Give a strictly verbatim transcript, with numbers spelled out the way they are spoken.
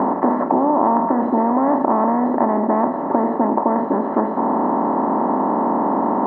School offers numerous honors and advanced placement courses for